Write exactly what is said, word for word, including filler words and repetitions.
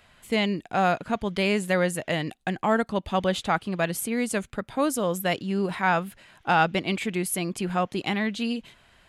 Within uh, a couple of days, there was an, an article published talking about a series of proposals that you have uh, been introducing to help the energy